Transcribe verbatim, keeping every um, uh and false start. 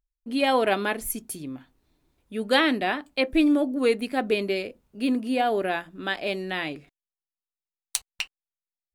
gi aora mar sitima. Uganda e piny mogwedhi ka bende gin gi aora ma en Nile.